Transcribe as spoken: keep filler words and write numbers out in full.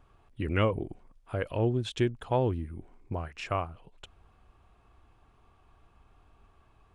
You know, I always did call you my child.